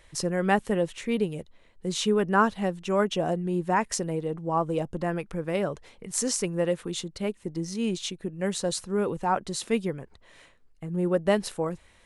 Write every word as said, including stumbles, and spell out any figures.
in her method of treating it that she would not have Georgia and me vaccinated while the epidemic prevailed, insisting that if we should take the disease she could nurse us through it without disfigurement, and we would thenceforth